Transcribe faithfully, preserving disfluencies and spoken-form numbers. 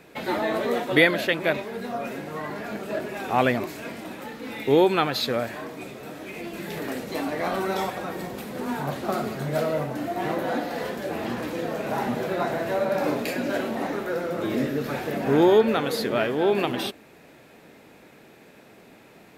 భీమశంకర్ ఆలయం. ఓం నమః శివాయ. ఓం నమః శివాయ. ఓం నమః శివాయ.